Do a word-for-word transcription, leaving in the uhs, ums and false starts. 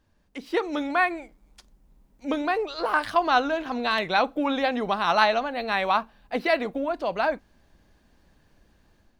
ไอ้เหี้ยมึงแม่งมึงแม่งลากเข้ามาเรื่องทำงานอีกแล้วกูเรียนอยู่มหาลัยแล้วมันยังไงวะไอ้เหี้ยเดี๋ยวกูก็จบแล้ว